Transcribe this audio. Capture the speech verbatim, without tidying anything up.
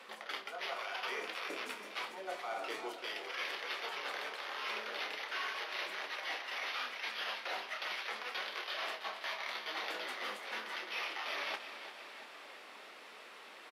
nella parte posteriore.